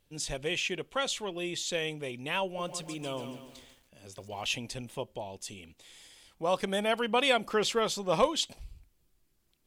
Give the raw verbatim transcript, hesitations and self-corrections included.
have issued a press release saying they now want to be known as the Washington Football Team. Welcome in, everybody. I'm Chris Russell, the host.